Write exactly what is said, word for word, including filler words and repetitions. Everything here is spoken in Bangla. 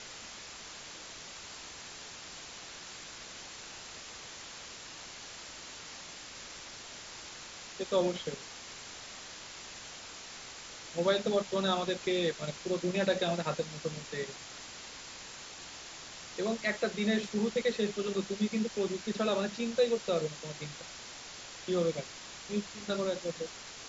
সে তো অবশ্যই। মোবাইল তো বর্তমানে আমাদেরকে মানে পুরো দুনিয়াটাকে আমাদের হাতের মুঠোর মধ্যে এনে দিয়েছে। এবং একটা দিনের শুরু থেকে শেষ পর্যন্ত তুমি কিন্তু প্রযুক্তি ছাড়া মানে চিন্তাই করতে পারবে না তোমার দিনটা কিভাবে কাটে। তুমি চিন্তা করে একবার দেখো।